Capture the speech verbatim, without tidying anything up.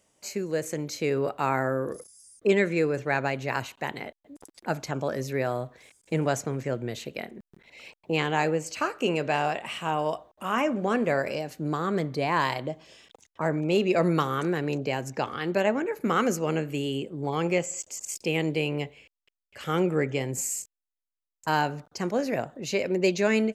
to listen to our interview with Rabbi Josh Bennett of Temple Israel in West Bloomfield, Michigan. And I was talking about how I wonder if mom and dad are maybe, or mom, I mean, dad's gone, but I wonder if mom is one of the longest standing congregants of Temple Israel. She, I mean, they joined